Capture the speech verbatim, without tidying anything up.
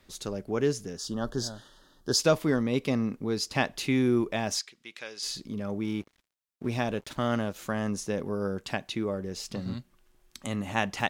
to like, what is this? You know, because yeah. the stuff we were making was tattoo-esque because, you know, we we had a ton of friends that were tattoo artists and mm-hmm. and had ta-